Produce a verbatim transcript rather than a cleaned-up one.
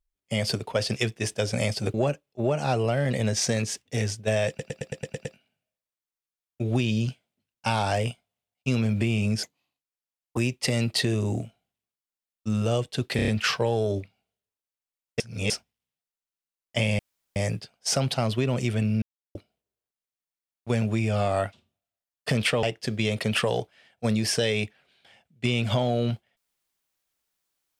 answer the question, if this doesn't answer the what what I learned in a sense is that we, I, human beings, we tend to love to control things, and and sometimes we don't even know when we are control like to be in control. When you say being home